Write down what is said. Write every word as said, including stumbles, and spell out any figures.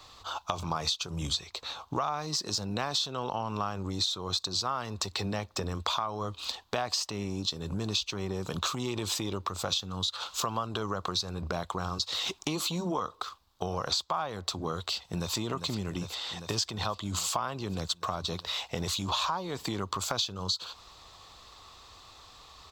of Maestro Music. Rise is a national online resource designed to connect and empower backstage and administrative and creative theater professionals from underrepresented backgrounds. If you work or aspire to work in the theater community, this can help you find your next project. And if you hire theater professionals